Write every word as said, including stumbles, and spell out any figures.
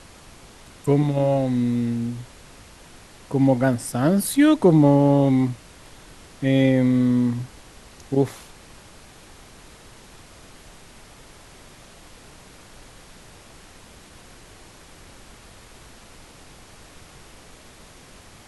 Como, mm, como cansancio, como... em, uf,